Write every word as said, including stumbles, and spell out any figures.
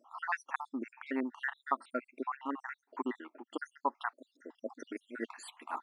국제사법 작곡 대표를 했습니다.